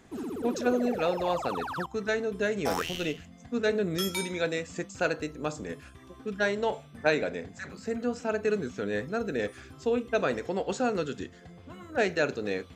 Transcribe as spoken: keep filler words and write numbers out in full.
こちらのね、ラウンドワンさんね、特大の台にはね、本当に特大のぬいぐるみがね、設置されていますね。特大の台がね、全部占領されてるんですよね。なのでね、そういった場合ね、このおしゃれの女児、本来であるとね、